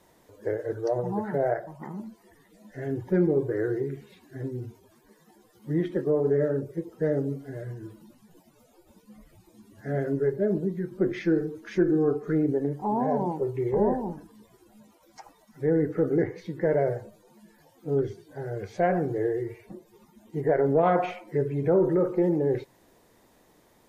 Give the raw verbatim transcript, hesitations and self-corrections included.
uh, along uh-huh. the track, uh-huh. and thimbleberries, and we used to go there and pick them, and and with them we just put sugar, sugar or cream in it oh. and have it for dessert. Oh. Very privileged. You got a those uh, satinberries. You got to watch if you don't look in there.